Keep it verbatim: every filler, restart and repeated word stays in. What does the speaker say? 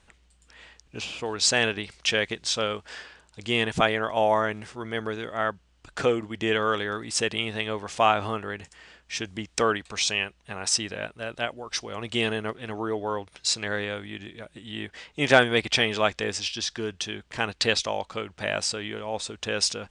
just sort of sanity check it. So again, if I enter R, and remember that our code we did earlier, we said anything over five hundred should be thirty percent, and I see that that that works well. And again, in a in a real world scenario, you you anytime you make a change like this, it's just good to kind of test all code paths. So you would also test a